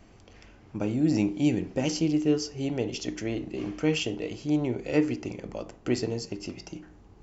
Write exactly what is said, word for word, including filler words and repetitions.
by using even patchy details he managed to create the impression that he knew everything about the prisoner's activity